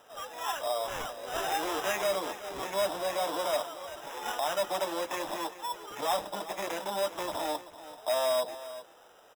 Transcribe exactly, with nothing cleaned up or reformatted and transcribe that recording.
ఉదయ్ గారు శ్రీనివాస్ ఉదయ్ గారు కూడా ఆయన కూడా ఓటేసి గ్లాస్ గుర్తుకి రెండు ఓట్లు